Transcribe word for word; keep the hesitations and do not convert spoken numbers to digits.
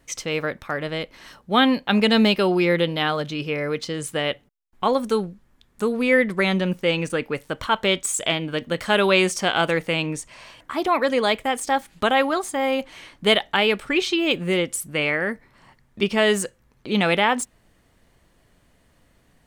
favorite part of it. One, I'm going to make a weird analogy here, which is that all of the the weird random things, like with the puppets and the, the cutaways to other things, I don't really like that stuff, but I will say that I appreciate that it's there because, you know, it adds